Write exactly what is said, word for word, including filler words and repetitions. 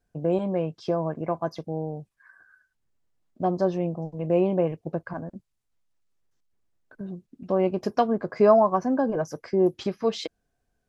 매일매일 기억을 잃어가지고 남자 주인공이 매일매일 고백하는. 그래서 너 얘기 듣다 보니까 그 영화가 생각이 났어. 그 비포